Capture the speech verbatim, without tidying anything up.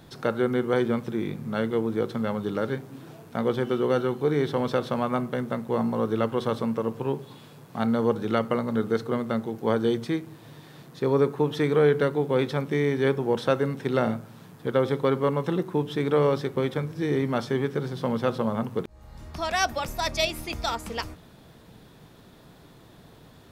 कार्यनिर्वाही जंत्री नायक बाबू जी अच्छा आम जिले में सहित जोगाजोग कर समस्या समाधान आम जिला प्रशासन तरफ मान्यवर जिलापाल निर्देश क्रमे कहुई सी बोधे खूब शीघ्र यहाँ को जेहेतु वर्षा दिन थिला सेटा से कर खूब शीघ्र से कहते मसे भितर से समस्या समाधान कर खरा वर्षा जाई शीत आसिला